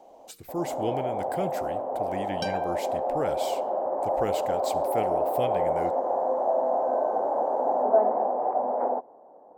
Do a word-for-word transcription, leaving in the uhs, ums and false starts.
was the first woman in the country to lead a university press. The press got some federal funding in those